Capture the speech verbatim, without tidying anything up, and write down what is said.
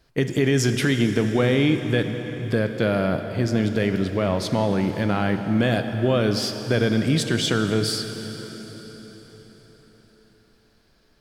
It, it is intriguing. The way that that uh, his name is David as well, Smalley, and I met was that at an Easter service,